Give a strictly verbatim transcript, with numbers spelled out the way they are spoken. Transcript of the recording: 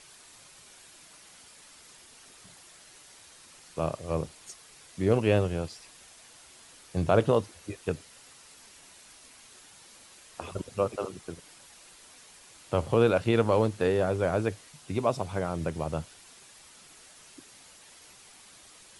لا غلط. بيلغي ينغي يا اسطى. انت عليك نقط كتير كده. احنا دلوقتي قبل كده. طب خد الاخيره بقى، وانت ايه، عايزك عايزك تجيب اصعب حاجه عندك بعدها.